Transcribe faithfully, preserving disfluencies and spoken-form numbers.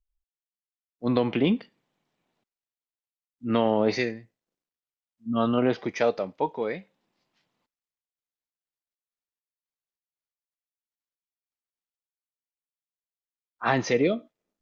¿Un dumpling? No, ese no, no lo he escuchado tampoco, ¿eh? Ah, ¿en serio?